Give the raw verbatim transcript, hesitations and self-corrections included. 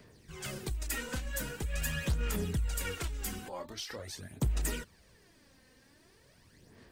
Barbra Streisand.